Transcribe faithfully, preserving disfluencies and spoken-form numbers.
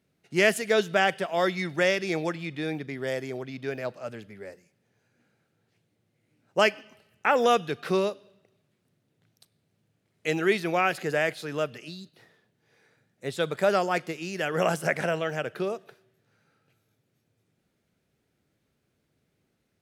Yes, it goes back to, are you ready, and what are you doing to be ready, and what are you doing to help others be ready? Like, I love to cook, and the reason why is because I actually love to eat. And so because I like to eat, I realized I got to learn how to cook.